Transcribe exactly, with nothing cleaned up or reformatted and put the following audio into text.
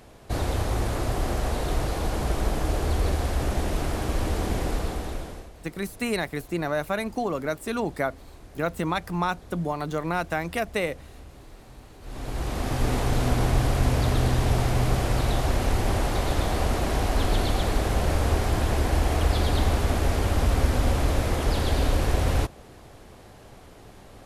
Cristina, Cristina vai a fare in culo, grazie Luca, grazie MacMatt, buona giornata anche a te.